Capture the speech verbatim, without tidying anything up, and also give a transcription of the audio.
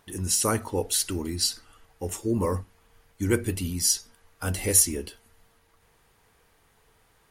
in the Cyclops stories of Homer, Euripides, and Hesiod.